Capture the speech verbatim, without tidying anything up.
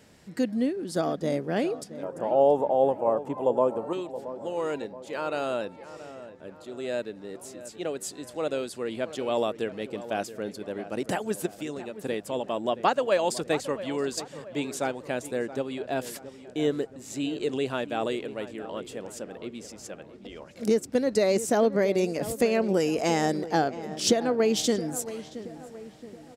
Good news all day, right? Yeah, to all, all of our people along the route, Lauren and Gianna and uh, Juliet, and it's, it's, you know, it's, it's one of those where you have Joelle out there making fast friends with everybody. That was the feeling of today. It's all about love. By the way, also thanks to our viewers being simulcast there, W F M Z in Lehigh Valley and right here on Channel seven, A B C seven, New York. It's been a day celebrating family and uh, generations